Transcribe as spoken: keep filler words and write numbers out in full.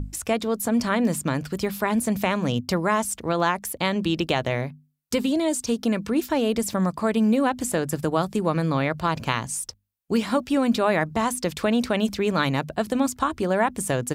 scheduled some time this month with your friends and family to rest, relax, and be together. Davina is taking a brief hiatus from recording new episodes of the Wealthy Woman Lawyer podcast. We hope you enjoy our best of twenty twenty-three lineup of the most popular episodes of